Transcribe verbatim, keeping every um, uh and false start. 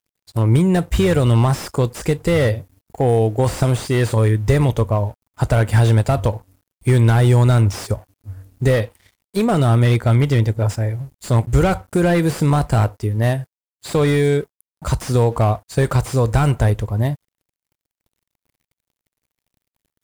そのみんなピエロのマスクをつけて、こう、ゴッサムシティでそういうデモとかを働き始めたという内容なんですよ。で、今のアメリカ見てみてくださいよ。そのブラックライブスマターっていうね、そういう活動家、そういう活動団体とかね、